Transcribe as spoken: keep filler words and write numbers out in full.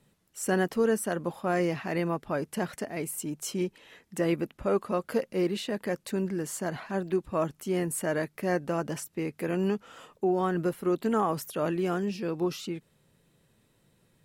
سناتور سربخواه حریم پایتخت ای سی تی دیوید پوکا که ایریشه که تند لسر هر دو پارتیین سرکه دا دست پیکرن و آن بفروتن آسترالیان جبو شیر